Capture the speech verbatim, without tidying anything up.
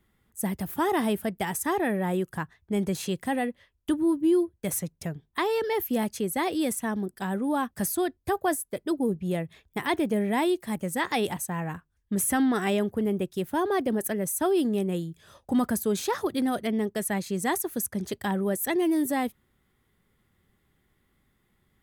za ta fara haifar da asarar rayuka nan da shekarar dubu biyu da sittin. I M F ya ce za a iya samun ƙaruwa kaso takwas da ɗigo biyar na adadin rayuka da za a yi asara, musamman a yankunan da ke fama da matsalar sauyin yanayi, kuma kaso sha hudu na waɗannan ƙasashe za su fuskanci ƙaruwar tsananin zafi.